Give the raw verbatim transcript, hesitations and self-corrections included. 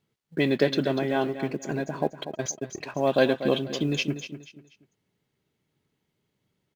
Benedetto da Maiano gilt als einer der Hauptmeister der Bildhauerei der florentinischen